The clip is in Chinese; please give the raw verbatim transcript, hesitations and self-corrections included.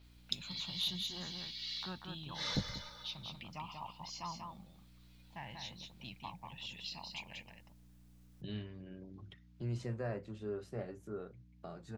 比如说全世界各地有什么比较好的项目，在什么地方或者学校之类的。嗯，因为现在就是 C S 呃，就